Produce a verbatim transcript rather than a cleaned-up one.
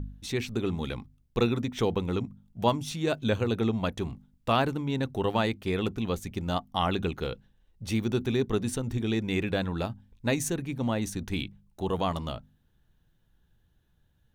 സവിശേഷതകൾ മൂലം പ്രകൃതിക്ഷോഭങ്ങളും വംശീയ ലഹളകളും മറ്റും താരതമ്യേന കുറവായ കേരളത്തിൽ വസിക്കുന്ന ആളുകൾക്ക് ജീവിതത്തിലെ പ്രതിസന്ധികളെ നേരിടാനുള്ള നൈസർഗികമായ സിദ്ധി കുറവാണെന്ന്